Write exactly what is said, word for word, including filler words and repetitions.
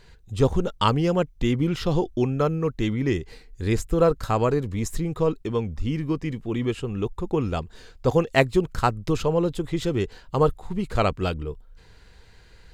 যখন আমি আমার টেবিল সহ অন্যান্য টেবিলে রেস্তোরাঁর খাবারের বিশৃঙ্খল এবং ধীরগতির পরিবেশন লক্ষ্য করলাম, তখন একজন খাদ্য সমালোচক হিসেবে আমার খুবই খারাপ লাগল।